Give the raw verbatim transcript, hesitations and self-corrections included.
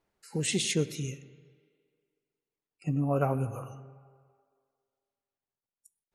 कोशिश होती है कि मैं और आगे बढ़ूं।